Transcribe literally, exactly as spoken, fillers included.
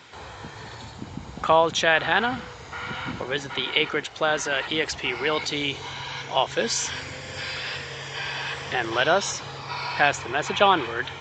Call Chad Hanna or visit the Acreage Plaza E X P Realty office and let us pass the message onward